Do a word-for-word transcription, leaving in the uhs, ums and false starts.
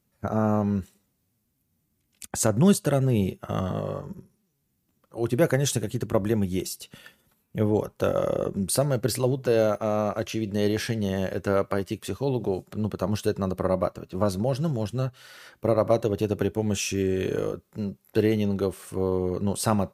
С одной стороны, у тебя, конечно, какие-то проблемы есть. Вот. Самое пресловутое очевидное решение – это пойти к психологу, ну, потому что это надо прорабатывать. Возможно, можно прорабатывать это при помощи тренингов, ну, само,